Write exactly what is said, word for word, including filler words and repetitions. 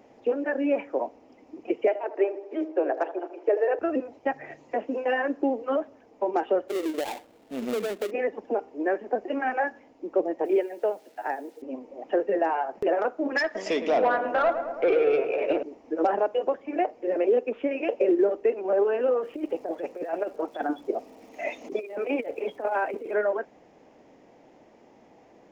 Yo me arriesgo que se haga preimpreso en la página oficial de la provincia, se asignarán turnos con mayor prioridad. Uh-huh. Se vencerían esos turnos finales esta semana y comenzarían entonces a, a hacerse la, la vacuna sí, claro. cuando, eh, lo más rápido posible, en la medida que llegue el lote nuevo de dosis que estamos esperando con esta nación. Y en la medida que esta, este cronómetro